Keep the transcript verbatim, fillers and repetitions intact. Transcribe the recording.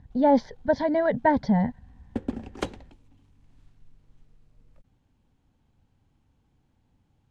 Yes, but I know it better.